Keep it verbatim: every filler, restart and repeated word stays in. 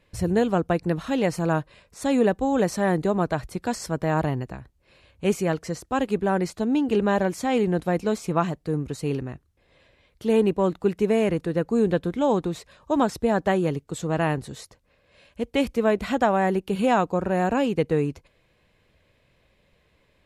sel nõlval paiknev haljasala sai üle poole sajandi omatahtsi kasvada ja areneda. Esialgsest pargiplaanist on mingil määral säilinud vaid lossi vahetu ümbruse ilme. Kleeni poolt kultiveeritud ja kujundatud loodus omas pea täielikku suveräänsust. Et tehti vaid hädavajalikke heakorra ja raidetöid,